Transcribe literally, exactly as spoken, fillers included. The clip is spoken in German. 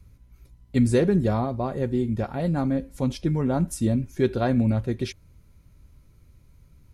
Im selben Jahr war er wegen der Einnahme von Stimulantien für drei Monate gesperrt.